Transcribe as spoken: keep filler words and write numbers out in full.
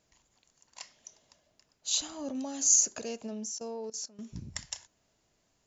шаурма с секретным соусом